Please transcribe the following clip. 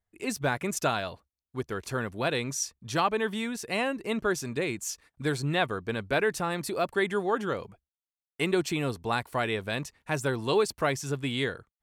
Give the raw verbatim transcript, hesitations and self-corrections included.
is back in style. With the return of weddings, job interviews, and in-person dates, there's never been a better time to upgrade your wardrobe. Indochino's Black Friday event has their lowest prices of the year,